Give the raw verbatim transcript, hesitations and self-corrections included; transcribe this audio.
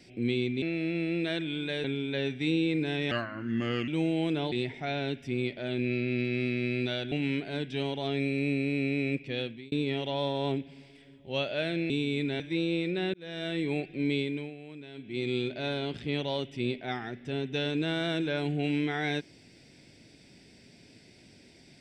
من الذين يعملون الصالحات أن لهم أجرا كبيرا وأن الذين لا يؤمنون بالآخرة أعتدنا لهم عذابا